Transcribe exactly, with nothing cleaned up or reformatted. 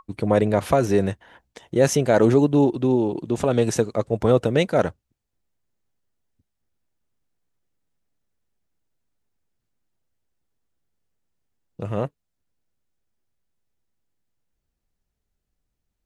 o que o Maringá fazer, né? E assim, cara, o jogo do, do, do Flamengo você acompanhou também, cara? Aham.